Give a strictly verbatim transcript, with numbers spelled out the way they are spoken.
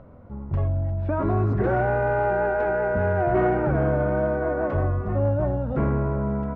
Fellas, girl.